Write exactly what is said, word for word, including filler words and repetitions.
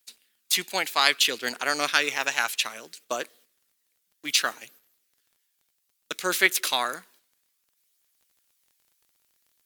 two point five children. I don't know how you have a half child, but we try. The perfect car.